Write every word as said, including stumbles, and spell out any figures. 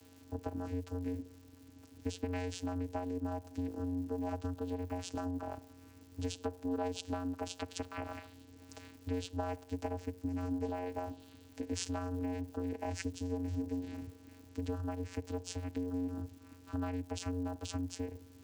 Utamalitul इसमें इस्लामी तालीमात की उन बुनियादों को जरिए इस्लाम का जिस पर पूरा इस्लाम का स्ट्रक्चर खड़ा है, जो इस बात की तरफ इत्मीनान दिलाएगा कि इस्लाम में कोई ऐसी चीज़ें नहीं दी हैं कि जो हमारी फितरत से हटी हुई हों, हमारी पसंद नापसंद से